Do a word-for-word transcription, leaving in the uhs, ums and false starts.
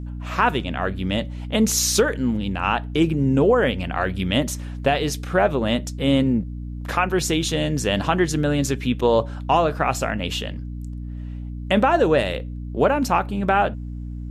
having an argument, and certainly not ignoring an argument that is prevalent in conversations and hundreds of millions of people all across our nation. And by the way, what I'm talking about